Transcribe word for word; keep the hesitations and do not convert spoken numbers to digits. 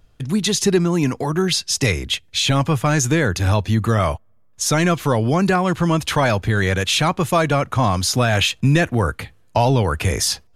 Did we just hit a million orders? Stage. Shopify's there to help you grow. Sign up for a one dollar per month trial period at shopify.com slash network, all lowercase.